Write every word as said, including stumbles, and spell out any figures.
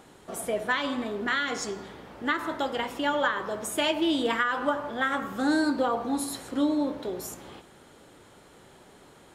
Observar aí na imagem, na fotografia ao lado, observe aí a água lavando alguns frutos.